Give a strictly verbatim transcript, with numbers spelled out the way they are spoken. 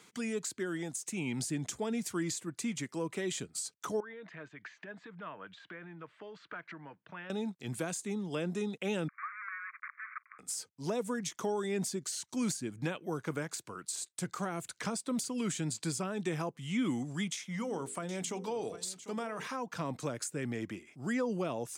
experienced teams in twenty-three strategic locations. Corient has extensive knowledge spanning the full spectrum of planning, investing, lending, and leverage Corient's exclusive network of experts to craft custom solutions designed to help you reach your financial goals, no matter how complex they may be. Real wealth